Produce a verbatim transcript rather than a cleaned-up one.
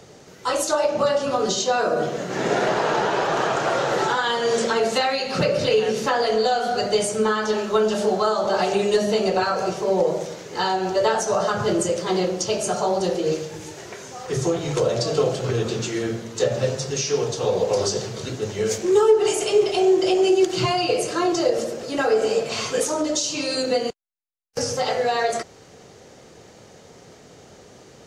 I started working on the show. And I very quickly fell in love with this mad and wonderful world that I knew nothing about before. Um, but that's what happens, it kind of takes a hold of you. Before you got into Doctor Who, did you dip into the show at all, or was it completely new? No, but it's in, in, in the U K, it's kind of, you know, it, it, it's on the tube and it's everywhere. It's